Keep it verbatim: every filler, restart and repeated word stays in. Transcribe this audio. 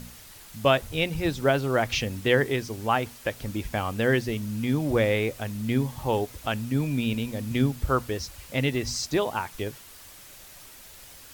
But in his resurrection, there is life that can be found. There is a new way, a new hope, a new meaning, a new purpose, and it is still active.